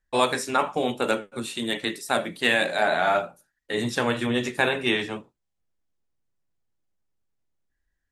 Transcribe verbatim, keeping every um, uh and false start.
Coloca assim na ponta da coxinha, que aí tu sabe que é a, a, a gente chama de unha de caranguejo.